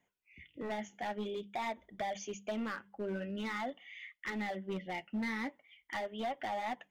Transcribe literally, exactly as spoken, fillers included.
L'estabilitat del sistema colonial en el virregnat havia quedat